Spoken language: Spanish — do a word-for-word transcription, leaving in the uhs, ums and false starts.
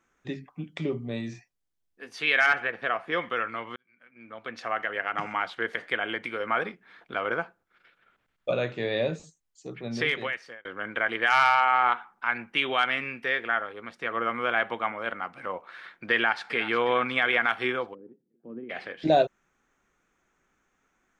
Club, me dice. Sí, era la tercera opción, pero no, no pensaba que había ganado más veces que el Atlético de Madrid, la verdad. Para que veas, sorprendente. Sí, puede ser. En realidad, antiguamente, claro, yo me estoy acordando de la época moderna, pero de las que yo ni había nacido, pues, podría ser. Sí. Claro.